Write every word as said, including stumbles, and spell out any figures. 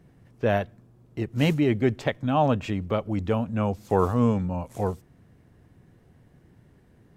that it may be a good technology, but we don't know for whom or, or